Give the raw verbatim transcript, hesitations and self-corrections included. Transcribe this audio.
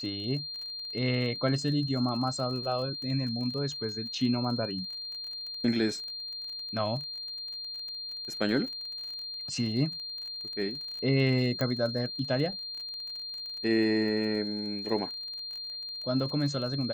Sí. Eh, ¿cuál es el idioma más hablado en el mundo después del chino mandarín? Inglés. No. ¿Español? Sí. Ok. Eh, ¿capital de Italia? Em, Roma. ¿Cuándo comenzó la Segunda